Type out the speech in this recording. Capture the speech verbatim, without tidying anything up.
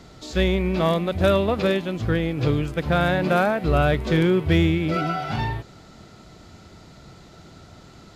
Seen on the television screen, who's the kind I'd like to be?